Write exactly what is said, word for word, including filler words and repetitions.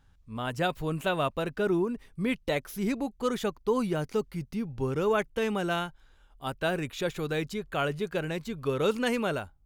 माझ्या फोनचा वापर करून मी टॅक्सीही बुक करू शकतो याचं किती बरं वाटतंय मला. आता रिक्षा शोधायची काळजी करण्याची गरज नाही मला.